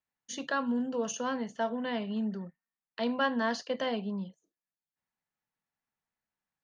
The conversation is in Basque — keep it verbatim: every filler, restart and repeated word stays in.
Musika mundu osoan ezaguna egin du, hainbat nahasketa eginez.